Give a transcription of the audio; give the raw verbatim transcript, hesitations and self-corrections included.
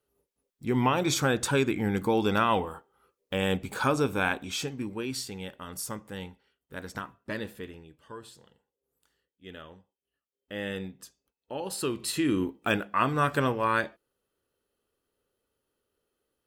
Your mind is trying to tell you that you're in a golden hour. And because of that, you shouldn't be wasting it on something that is not benefiting you personally, you know? And also too, and I'm not going to lie,